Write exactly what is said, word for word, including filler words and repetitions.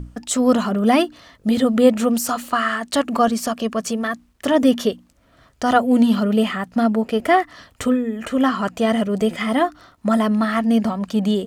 चोरहरूलाई मेरो बेडरुम सफाचट गरिसकेपछि मात्र देखेँ, तर उनीहरूले हातमा बोकेका ठुलठुला हतियारहरू देखाएर मलाई मार्ने धम्की दिए।